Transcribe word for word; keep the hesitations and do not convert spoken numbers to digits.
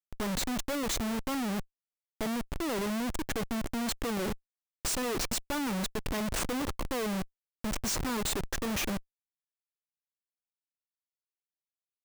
when some person was wrong, then the poor were not driven from his door, so that his barns became full of corn, and his house of treasure.